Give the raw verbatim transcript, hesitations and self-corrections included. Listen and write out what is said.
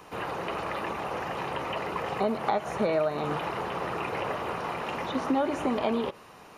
And exhaling. Just noticing any